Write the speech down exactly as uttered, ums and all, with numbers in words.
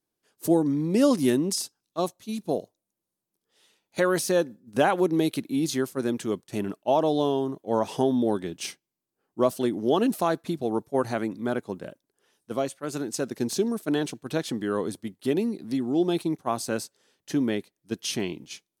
for millions of people. Harris said that would make it easier for them to obtain an auto loan or a home mortgage. Roughly one in five people report having medical debt. The vice president said the Consumer Financial Protection Bureau is beginning the rulemaking process to make the change.